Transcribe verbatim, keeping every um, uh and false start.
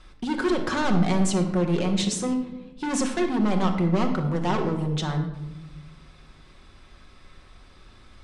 "He couldn't come," answered Bertie anxiously. "He was afraid he might not be welcome without William John."